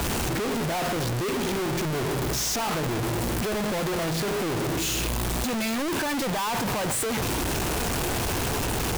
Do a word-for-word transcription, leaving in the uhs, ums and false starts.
candidatas desde o último sábado já não podem mais ser todos. Que nenhum candidato pode ser